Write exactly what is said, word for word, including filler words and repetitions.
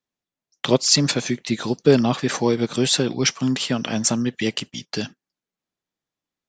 Trotzdem verfügt die Gruppe nach wie vor über größere ursprüngliche und einsame Berggebiete.